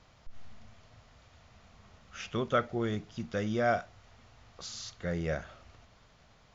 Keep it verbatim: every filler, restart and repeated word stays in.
что такое китаяская